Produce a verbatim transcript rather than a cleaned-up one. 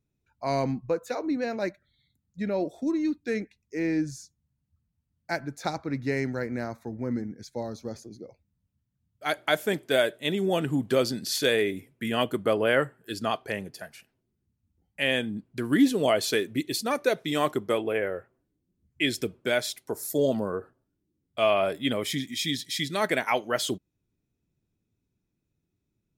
Um, but tell me, man, like, you know, who do you think is at the top of the game right now for women as far as wrestlers go? I, I think that anyone who doesn't say Bianca Belair is not paying attention. And the reason why I say it, it's not that Bianca Belair is the best performer. Uh, you know, she's she's she's not going to out wrestle